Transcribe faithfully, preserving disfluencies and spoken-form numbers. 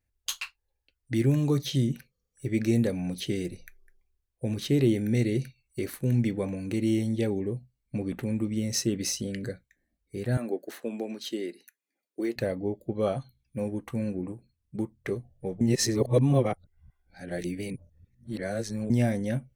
Birungo ki ebigenda mu muceere? Omuceere y'emmere efumbibwa mu ngeri ey'enjawulo mu bitundu by'ensi ebisinga era ng'okufumba omuceere weetaaga okuba n'obutungulu, butto, nnyaanya